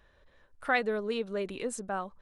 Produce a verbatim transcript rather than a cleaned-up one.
cried the relieved Lady Isabel.